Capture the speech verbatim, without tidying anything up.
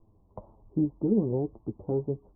He's doing it because it's